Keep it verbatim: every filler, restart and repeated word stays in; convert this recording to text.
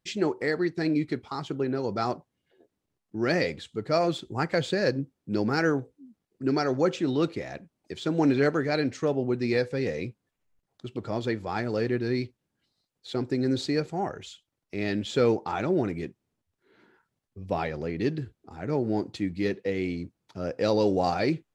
should know everything you could possibly know about regs, because like I said, no matter, no matter what you look at, if someone has ever got in trouble with the F A A, it's because they violated a something in the C F Rs. And so I don't want to get violated. I don't want to get a uh, L O I